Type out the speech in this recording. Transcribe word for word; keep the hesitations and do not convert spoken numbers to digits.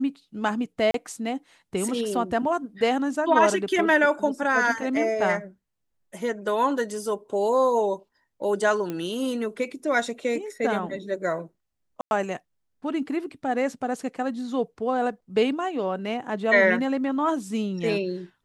Marmitex, né? Tem umas que são até Sim. modernas Tu agora, acha que é depois melhor você pode comprar incrementar. é, redonda de isopor ou de alumínio? O que que tu acha que, que seria mais Então, legal? olha, por incrível que pareça, parece que aquela de isopor ela é bem maior, né? A de É, alumínio ela é menorzinha. sim.